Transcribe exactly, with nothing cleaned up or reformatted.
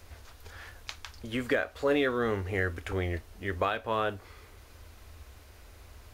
you've got plenty of room here between your, your bipod